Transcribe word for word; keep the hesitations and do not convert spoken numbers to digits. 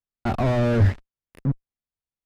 are